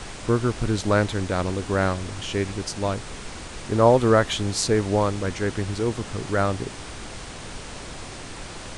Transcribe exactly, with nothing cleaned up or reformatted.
Burger put his lantern down on the ground and shaded its light, in all directions save one by draping his overcoat round it.